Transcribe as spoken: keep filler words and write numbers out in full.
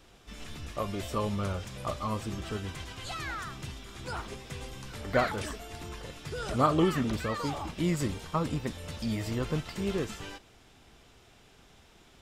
I'll be so mad. I honestly be triggered. I got this. I'm not losing to you, Selphie. Easy. How even easier than Tidus?